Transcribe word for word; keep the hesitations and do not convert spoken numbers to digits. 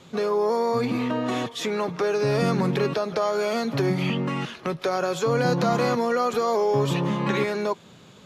¿Dónde voy? Si nos perdemos entre tanta gente, no estarás sola, estaremos los dos riendo.